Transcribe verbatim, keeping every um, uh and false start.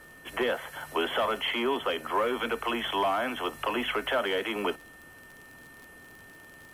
Death. With solid shields, they drove into police lines, with police retaliating with